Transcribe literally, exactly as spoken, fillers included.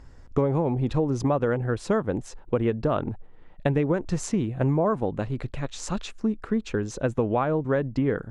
Going home, he told his mother and her servants what he had done, and they went to see and marveled that he could catch such fleet creatures as the wild red deer.